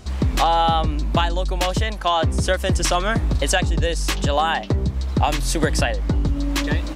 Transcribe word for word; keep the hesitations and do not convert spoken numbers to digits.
Um, by Locomotion called Surf Into Summer. It's actually this July. I'm super excited. Okay.